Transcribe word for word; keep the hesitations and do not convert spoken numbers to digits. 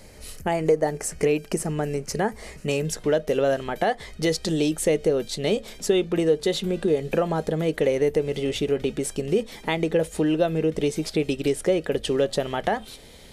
And దానికి క్రెడిట్కి సంబంధించిన names కూడా తెలియదు అనమాట, జస్ట్ లీక్స్ అయితే వచ్చినాయి. సో ఇప్పుడు ఇది వచ్చేసి మీకు ఎంట్రో మాత్రమే, ఇక్కడ ఏదైతే మీరు చూసిరో డిపిస్ కింది, అండ్ ఇక్కడ ఫుల్గా మీరు త్రీ సిక్స్టీ డిగ్రీస్గా ఇక్కడ చూడొచ్చు అనమాట.